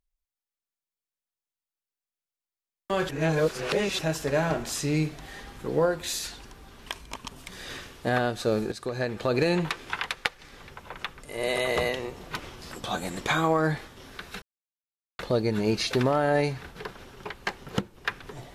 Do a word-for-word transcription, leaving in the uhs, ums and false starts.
Yeah, let's test it out and see if it works. Uh, so let's go ahead and plug it in and plug in the power, plug in the H D M I.